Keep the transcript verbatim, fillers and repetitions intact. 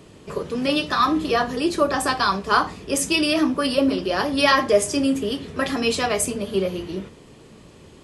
देखो तुमने ये काम किया, भली छोटा सा काम था, इसके लिए हमको ये मिल गया, ये आज डेस्टिनी थी, बट हमेशा वैसी नहीं रहेगी।